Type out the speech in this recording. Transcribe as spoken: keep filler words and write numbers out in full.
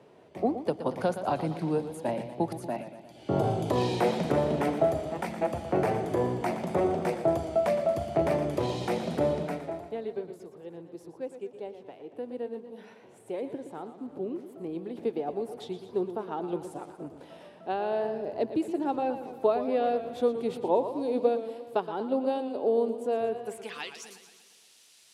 und der Podcast-Agentur zwei hoch zwei. Ja, liebe Besucherinnen und Besucher, es geht gleich weiter mit einem sehr interessanten Punkt, nämlich Bewerbungsgeschichten und Verhandlungssachen. Äh, ein bisschen haben wir vorher schon gesprochen über Verhandlungen und äh, das Gehalt ist